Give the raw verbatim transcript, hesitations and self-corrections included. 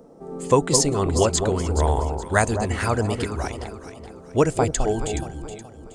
focusing on what's going wrong rather than how to make it right. What if I told you